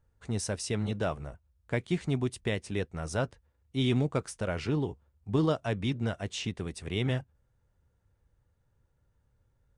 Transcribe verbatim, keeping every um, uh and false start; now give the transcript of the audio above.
не совсем недавно, каких-нибудь пять лет назад, и ему, как старожилу, было обидно отсчитывать время,